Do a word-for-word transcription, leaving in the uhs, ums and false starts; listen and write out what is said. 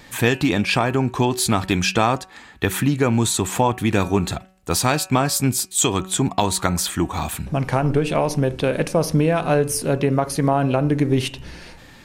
fällt die Entscheidung kurz nach dem Start, der Flieger muss sofort wieder runter. Das heißt meistens zurück zum Ausgangsflughafen. Man kann durchaus mit etwas mehr als dem maximalen Landegewicht